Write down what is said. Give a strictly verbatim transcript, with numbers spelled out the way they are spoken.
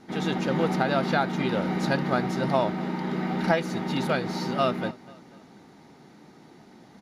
就是全部材料下去了，成团之后，开始计算十二分。